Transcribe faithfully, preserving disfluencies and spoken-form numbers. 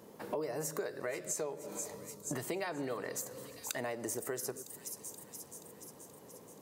Oh yeah, that's good, right? So the thing I've noticed, and I, this is the first